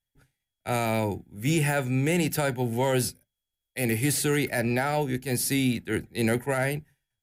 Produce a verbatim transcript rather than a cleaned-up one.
uh, we have many type of wars in the history, and now you can see there, in Ukraine,